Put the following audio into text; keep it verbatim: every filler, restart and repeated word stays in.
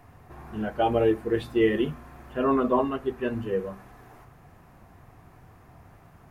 Nella camera dei forestieri c'era una donna che piangeva.